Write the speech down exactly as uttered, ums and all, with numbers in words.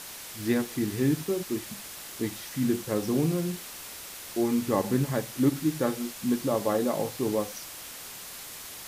sehr viel Hilfe durch, durch viele Personen und ja, bin halt glücklich, dass es mittlerweile auch sowas